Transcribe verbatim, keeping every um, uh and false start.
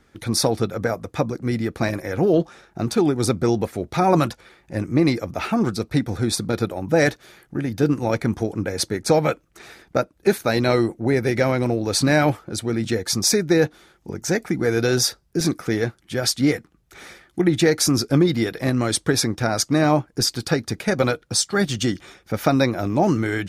consulted about the public media plan at all until there was a bill before Parliament, and many of the hundreds of people who submitted on that really didn't like important aspects of it. But if they know where they're going on all this now, as Willie Jackson said there, well, exactly where that is isn't clear just yet. Willie Jackson's immediate and most pressing task now is to take to Cabinet a strategy for funding a non-merge